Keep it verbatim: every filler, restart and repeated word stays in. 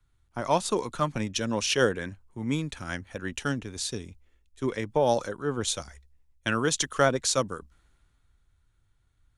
I also accompanied General Sheridan, who meantime had returned to the city, to a ball at Riverside, an aristocratic suburb.